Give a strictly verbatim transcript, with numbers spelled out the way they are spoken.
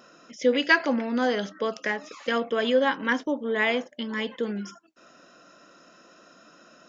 Se ubica como uno de los podcasts de autoayuda más populares en iTunes.